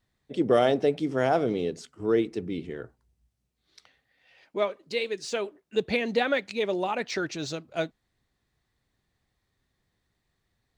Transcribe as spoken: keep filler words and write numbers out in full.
Thank you, Brian. Thank you for having me. It's great to be here. Well, David, so the pandemic gave a lot of churches a, a